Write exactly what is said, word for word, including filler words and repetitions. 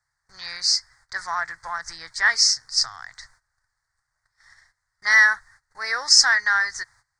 news divided by the adjacent side. Now, we also know that